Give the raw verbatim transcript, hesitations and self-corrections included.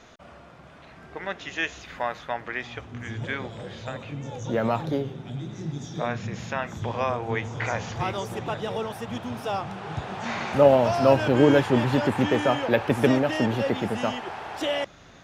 Comment tu sais s'il faut un soin blessure plus deux ou plus cinq? Il y a marqué. Ah, c'est cinq bras, ouais, il casse. Ah non, c'est pas bien relancé du tout ça. Non, non frérot, là je suis obligé de te clipper ça. La tête de ma mère, je suis obligé de te clipper ça.